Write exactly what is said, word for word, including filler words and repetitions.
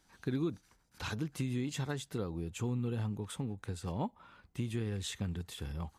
그리고 다들 디제이 잘 하시더라고요. 좋은 노래 한 곡 선곡해서 디제이 할 시간도 드려요.